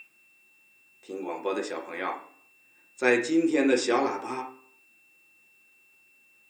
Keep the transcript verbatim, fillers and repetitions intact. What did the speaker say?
听广播的小朋友，在今天的小喇叭